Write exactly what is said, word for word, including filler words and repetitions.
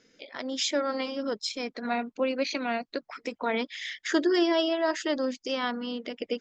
আহ, নিঃসরণে হচ্ছে তোমার পরিবেশে মারাত্মক ক্ষতি করে। শুধু এআই এর আসলে দোষ দিয়ে আমি এটাকে